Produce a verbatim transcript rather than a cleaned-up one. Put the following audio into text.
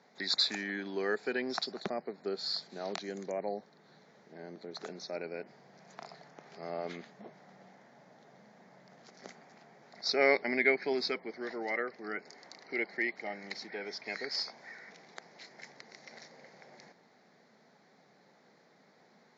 these two lure fittings to the top of this Nalgene bottle, and there's the inside of it. Um, so I'm going to go fill this up with river water. We're at Puda Creek on U C Davis campus.